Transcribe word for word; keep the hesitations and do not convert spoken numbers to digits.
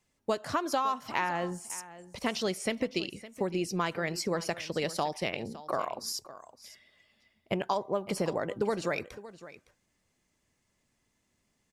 what comes off what comes as, off as potentially sympathy, potentially sympathy for these migrants who are sexually assaulting, assaulting girls. girls. And I'll, let me say the word. The word is rape. The word is rape.